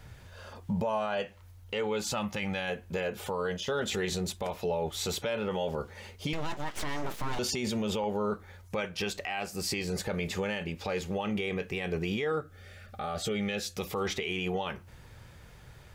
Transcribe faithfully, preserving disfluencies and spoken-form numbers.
But it was something that, that for insurance reasons, Buffalo suspended him over. He will return before the season was over, but just as the season's coming to an end. He plays one game at the end of the year, uh, so he missed the first eighty-one.